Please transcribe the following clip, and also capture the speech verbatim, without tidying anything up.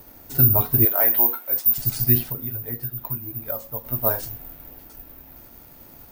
Kirsten machte den Eindruck, als müsste sie sich vor ihren älteren Kollegen erst noch beweisen.